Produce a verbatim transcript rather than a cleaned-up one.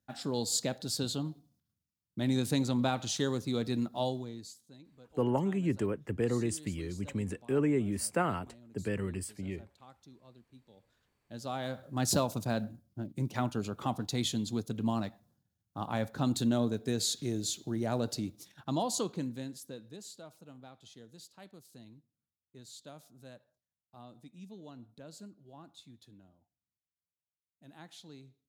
natural skepticism. Many of the things I'm about to share with you, I didn't always think. But the longer you do it, the better it is for you, which means the earlier you start, the better it is for you. I've talked to other people, as I myself have had encounters or confrontations with the demonic, uh, I have come to know that this is reality. I'm also convinced that this stuff that I'm about to share, this type of thing, is stuff that uh, the evil one doesn't want you to know. And actually,